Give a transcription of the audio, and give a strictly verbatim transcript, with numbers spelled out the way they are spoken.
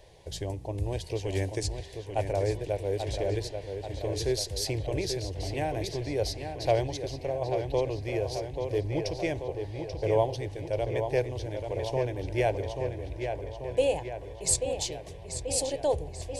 con nuestros oyentes a través de las redes sociales. Entonces sintonícenos mañana, estos días. Sabemos que es un trabajo de todos los días, de mucho tiempo, pero vamos a intentar meternos en el corazón, en el diálogo. Vea, escuche y sobre todo